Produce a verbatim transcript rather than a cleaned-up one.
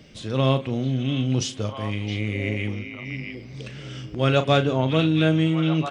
صراط مستقيم ولقد أضل منكم